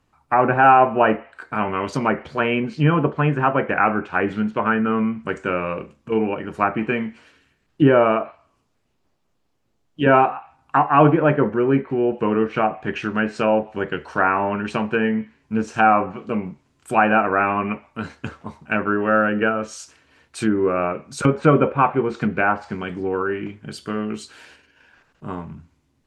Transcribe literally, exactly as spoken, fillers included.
I would have like I don't know some like planes. You know the planes that have like the advertisements behind them, like the, the little like the flappy thing. Yeah, yeah. I'll, I'll get like a really cool Photoshop picture of myself, like a crown or something, and just have them fly that around everywhere, I guess. To uh, so so the populace can bask in my glory, I suppose. Um,